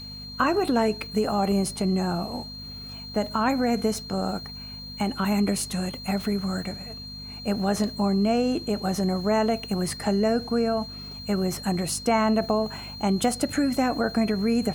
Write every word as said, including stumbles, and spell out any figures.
I would like the audience to know that I read this book and I understood every word of it. It wasn't ornate, it wasn't a relic, it was colloquial, it was understandable. And just to prove that, we're going to read the